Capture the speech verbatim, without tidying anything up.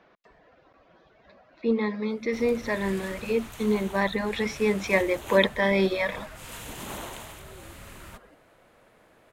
Finalmente se instaló en Madrid, en el barrio residencial de Puerta de Hierro.